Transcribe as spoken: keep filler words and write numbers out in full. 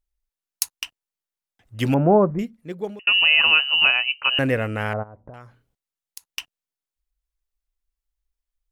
Jumamothi nĩguo mũthenya wa arata.